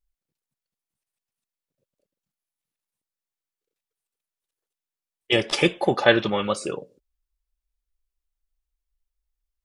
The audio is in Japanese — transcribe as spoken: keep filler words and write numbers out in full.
いや、結構変えると思いますよ。